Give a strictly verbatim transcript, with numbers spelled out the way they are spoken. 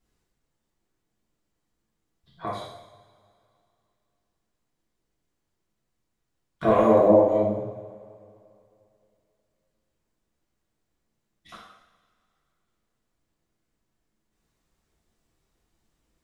حصل. اه اه اه.